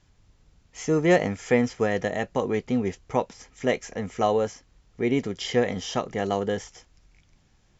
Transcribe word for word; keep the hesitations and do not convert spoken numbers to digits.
Sylvia and friends were at the airport waiting with props flags and flowers ready to cheer and shout their loudest